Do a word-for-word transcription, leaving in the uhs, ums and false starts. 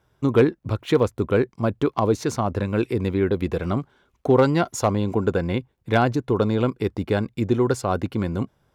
മരുന്നുകൾ, ഭക്ഷ്യവസ്തുക്കൾ, മറ്റു അവശ്യസാധനങ്ങൾ എന്നിവയുടെ വിതരണം കുറഞ്ഞ സമയം കൊണ്ട് തന്നെ രാജ്യത്തുടനീളം എത്തിക്കാൻ ഇതിലൂടെ സാധിക്കുമെന്നും